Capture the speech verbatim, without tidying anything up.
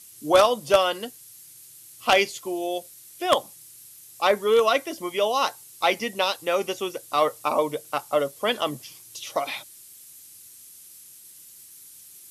well done high school film. I really like this movie a lot. I did not know this was out out out of print. I'm trying.